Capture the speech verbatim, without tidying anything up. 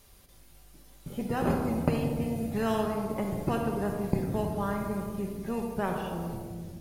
He dabbled in painting, drawing and photography before finding his true passion.